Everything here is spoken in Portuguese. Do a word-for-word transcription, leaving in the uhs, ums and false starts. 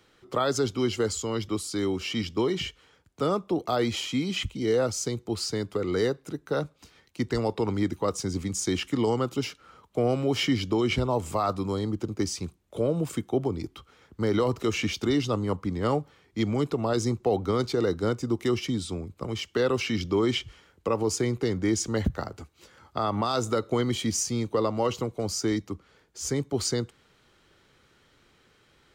traz as duas versões do seu X dois, tanto a I X, que é a cem por cento elétrica, que tem uma autonomia de quatrocentos e vinte e seis quilômetros, como o X dois renovado no M trinta e cinco. Como ficou bonito. Melhor do que o X três, na minha opinião, e muito mais empolgante e elegante do que o X um. Então espera o X dois para você entender esse mercado. A Mazda com M X cinco, ela mostra um conceito cem por cento